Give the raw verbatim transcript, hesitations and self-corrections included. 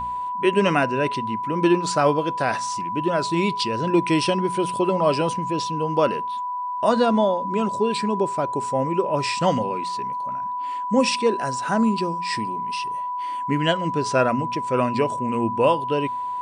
بدون مدرک دیپلم، بدون سوابق تحصیلی، بدون اصلا هیچی، اصلا لوکیشن بفرست، خودمون آژانس میفرستیم دنبالت. آدما میان خودشونو با فک و فامیل و آشنا مقایسه میکنن. مشکل از همینجا شروع میشه. میبینن اون پسرعمو که فلانجا خونه و باغ داره